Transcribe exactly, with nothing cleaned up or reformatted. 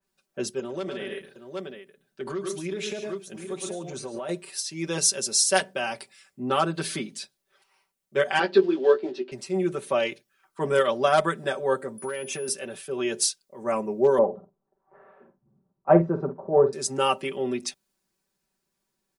has been eliminated. Been eliminated. The group's leadership and foot soldiers alike see this as a setback, not a defeat. They're actively working to continue the fight from their elaborate network of branches and affiliates around the world. ISIS, of course, is not the only